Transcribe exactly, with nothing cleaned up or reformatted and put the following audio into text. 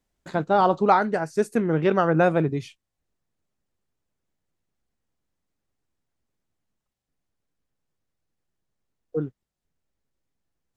دخلتها على طول عندي على السيستم من غير ما اعمل لها فاليديشن.